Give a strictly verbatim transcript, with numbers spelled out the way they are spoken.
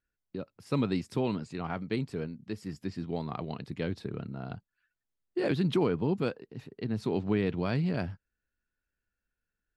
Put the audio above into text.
you know, some of these tournaments, you know, I haven't been to, and this is this is one that I wanted to go to, and uh, yeah, it was enjoyable, but in a sort of weird way, yeah.